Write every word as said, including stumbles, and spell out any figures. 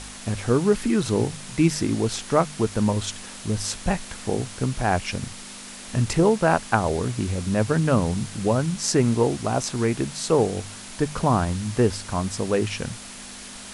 At her refusal, Disi was struck with the most respectful compassion. Until that hour he had never known one single lacerated soul decline this consolation.